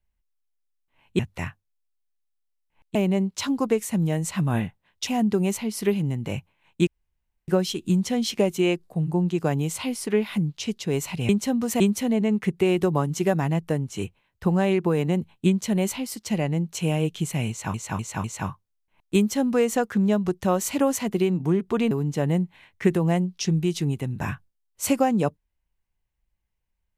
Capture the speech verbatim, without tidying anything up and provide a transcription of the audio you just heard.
이었다. 애는 천구백삼 년 삼월 최안동에 살수를 했는데 이것이 인천시가지의 공공기관이 살수를 한 최초의 사례. 인천부사 인천에는 그때에도 먼지가 많았던지 동아일보에는 인천의 살수차라는 제야의 기사에서 인천부에서 금년부터 새로 사들인 물 뿌린 운전은 그동안 준비 중이던 바 세관 옆